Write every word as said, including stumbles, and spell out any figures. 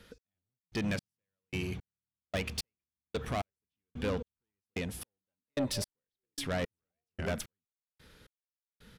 didn't necessarily like take the product that you built and fold them into Squarespace, right? Yeah. That's